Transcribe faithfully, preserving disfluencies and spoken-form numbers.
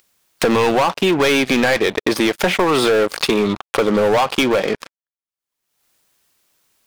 The Milwaukee Wave United is the official reserve team for the Milwaukee Wave.